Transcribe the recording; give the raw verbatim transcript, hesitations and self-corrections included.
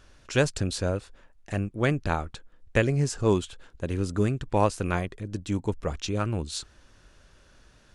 dressed himself, and went out, telling his host that he was going to pass the night at the Duke of Bracciano's.